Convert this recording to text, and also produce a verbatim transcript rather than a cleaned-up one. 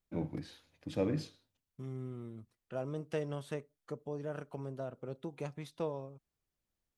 O pues, ¿tú sabes? Mm, realmente no sé qué podría recomendar, pero tú, ¿qué has visto?